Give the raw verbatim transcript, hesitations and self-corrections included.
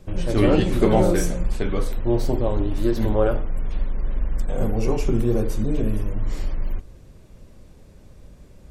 C'est Olivier qui commence, c'est le boss. Commençons par Olivier à ce moment-là. Euh, bonjour, je suis Olivier Latine et